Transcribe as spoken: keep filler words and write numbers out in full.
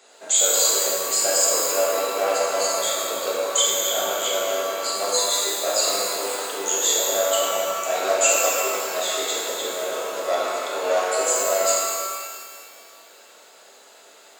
Przez Ministerstwo Zdrowia bardzo mocno się do tego przymierzamy, żeby wzmocnić tych pacjentów, którzy się leczą. Najlepsze opieki na świecie będziemy wykonywali, które zdecydowanie